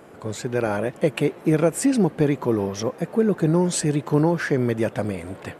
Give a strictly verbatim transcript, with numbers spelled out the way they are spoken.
considerare è che il razzismo pericoloso è quello che non si riconosce immediatamente.